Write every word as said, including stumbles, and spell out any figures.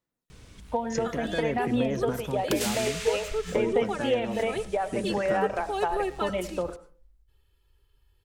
Con se los entrenamientos y ya en el mes de, de septiembre ya se puede arrancar con el torneo.